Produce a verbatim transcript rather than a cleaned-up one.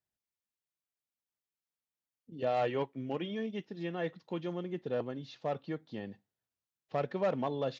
Ya yok, Mourinho'yu getireceğine Aykut Kocaman'ı getir abi. Hani hiç farkı yok ki yani. Farkı var mı Allah aşkına?